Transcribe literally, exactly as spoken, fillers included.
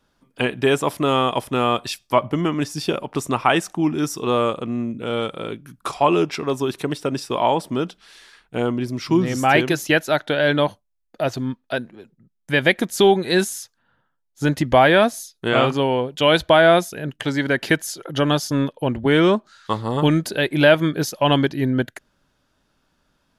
Äh, der ist auf einer, auf einer, ich war, bin mir nicht sicher, ob das eine Highschool ist oder ein äh, College oder so. Ich kenne mich da nicht so aus mit, äh, mit diesem Schulsystem. Nee, Mike ist jetzt aktuell noch, also äh, wer weggezogen ist, sind die Byers, ja. Also Joyce Byers, inklusive der Kids Jonathan und Will. Aha. Und äh, Eleven ist auch noch mit ihnen mit